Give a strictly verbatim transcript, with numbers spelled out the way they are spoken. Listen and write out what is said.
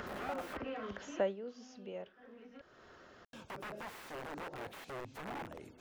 союз сбер